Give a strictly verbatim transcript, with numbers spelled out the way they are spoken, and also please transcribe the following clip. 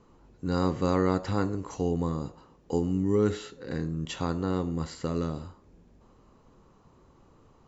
Navratan Korma Omurice and Chana Masala